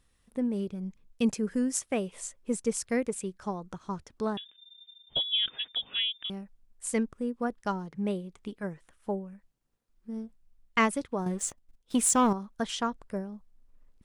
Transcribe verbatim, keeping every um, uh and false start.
the maiden, into whose face his discourtesy called the hot blood. Simply what God made the earth for. As it was, he saw a shop girl,